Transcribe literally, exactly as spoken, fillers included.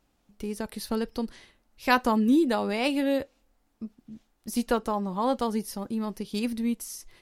theezakjes van Lipton, gaat dan niet dat weigeren, ziet dat dan nog altijd als iets van iemand te geeft u iets,